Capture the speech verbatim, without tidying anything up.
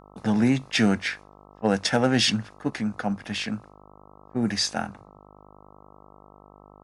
the lead judge for the television cooking competition Foodistan.